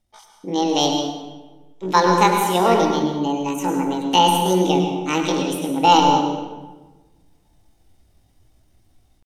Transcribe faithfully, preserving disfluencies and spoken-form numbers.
nelle valutazioni, nel, nel, insomma, nel testing anche di questi modelli.